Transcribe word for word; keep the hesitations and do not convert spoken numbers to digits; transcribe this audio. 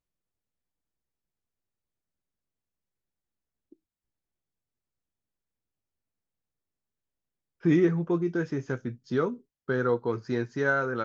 Sí, es un poquito de ciencia ficción, pero con ciencia de la